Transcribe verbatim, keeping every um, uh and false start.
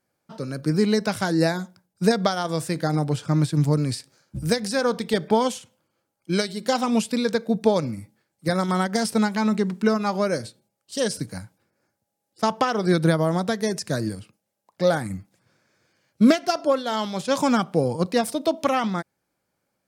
Επειδή λέει τα χαλιά δεν παραδοθήκαν όπως είχαμε συμφωνήσει. Δεν ξέρω τι και πώς. Λογικά θα μου στείλετε κουπόνι για να με αναγκάσετε να κάνω και επιπλέον αγορές. Χαίστηκα. Θα πάρω δύο-τρία πραγματάκια έτσι κι αλλιώς. Klein. Με τα πολλά όμως έχω να πω ότι αυτό το πράγμα